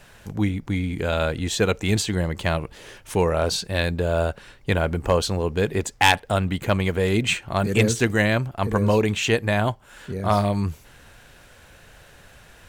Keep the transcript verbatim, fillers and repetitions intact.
We we uh, you set up the Instagram account for us, and uh, you know I've been posting a little bit. It's at Unbecoming of Age on it Instagram. Is. I'm it promoting is. shit now. Yes. Um,